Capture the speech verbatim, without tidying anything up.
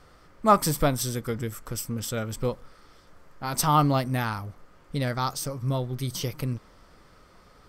Marks and Spencer's are good with customer service, but at a time like now, you know, that sort of mouldy chicken